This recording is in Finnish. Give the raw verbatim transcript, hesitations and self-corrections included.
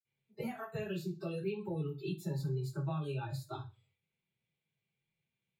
Herra Pöyry sitten oli rimpuillut itsensä niistä valjaista